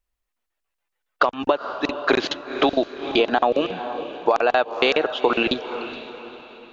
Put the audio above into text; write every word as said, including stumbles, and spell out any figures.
கம்பத்துக் கிறிஸ்து-எனவும் பலபேர் சொல்லிச்